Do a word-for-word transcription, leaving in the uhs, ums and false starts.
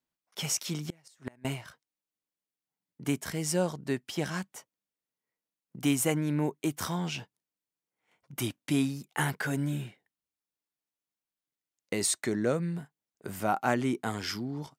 Qu'est-ce qu'il y a sous la mer? Des trésors de pirates? Des animaux étranges? Des pays inconnus? Est-ce que l'homme va aller un jour